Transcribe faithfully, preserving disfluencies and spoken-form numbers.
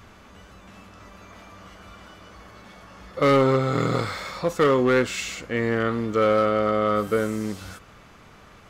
Uh, I'll throw a wish, and uh, then